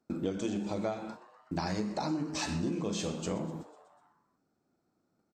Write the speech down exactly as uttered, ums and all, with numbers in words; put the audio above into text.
열두 지파가 나의 땅을 받는 것이었죠.